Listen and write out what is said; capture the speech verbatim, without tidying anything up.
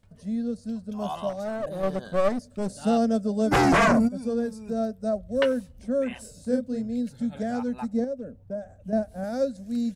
Jesus is the Messiah or the Christ, the Son of the living God. And so that's the, that word church simply means to gather together. That, that as we